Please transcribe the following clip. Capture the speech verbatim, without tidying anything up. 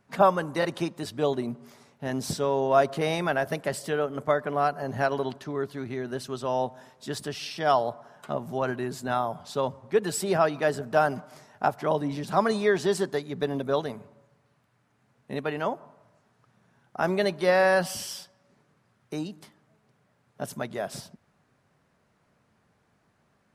come and dedicate this building. And so I came, and I think I stood out in the parking lot and had a little tour through here. This was all just a shell of what it is now. So good to see how you guys have done after all these years. How many years is it that you've been in the building? Anybody know? I'm going to guess eight. That's my guess.